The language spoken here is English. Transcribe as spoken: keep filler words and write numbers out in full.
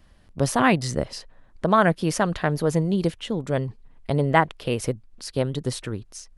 Besides this, the monarchy sometimes was in need of children, and in that case it skimmed the streets.